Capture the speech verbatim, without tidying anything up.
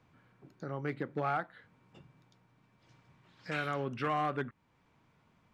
and I'll make it black, and I will draw the